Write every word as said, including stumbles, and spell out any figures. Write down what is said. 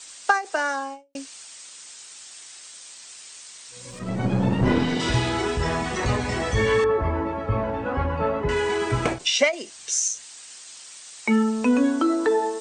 拜拜。Shapes.